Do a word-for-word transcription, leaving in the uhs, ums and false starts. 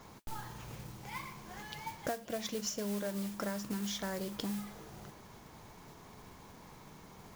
Как прошли все уровни в красном шарике?